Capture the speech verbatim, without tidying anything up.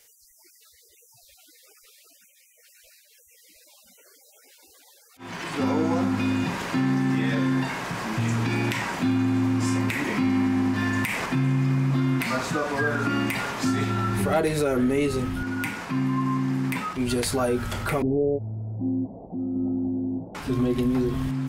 The whole one? Yeah. Messed up already. See? Fridays are amazing. You just like come here, just making music.